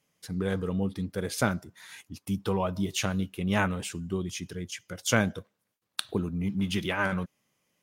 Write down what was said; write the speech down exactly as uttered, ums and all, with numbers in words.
sembrerebbero molto interessanti. Il titolo a dieci anni keniano è sul dodici tredici per cento, quello nigeriano